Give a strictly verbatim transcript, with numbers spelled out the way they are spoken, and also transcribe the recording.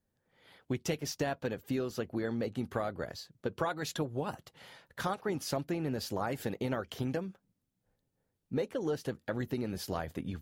We take a step and it feels like we are making progress. But progress to what? Conquering something in this life and in our kingdom? Make a list of everything in this life that you've